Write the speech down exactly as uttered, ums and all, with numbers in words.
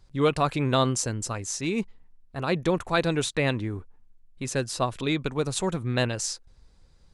You are talking nonsense, I see, and I don't quite understand you, he said softly, but with a sort of menace.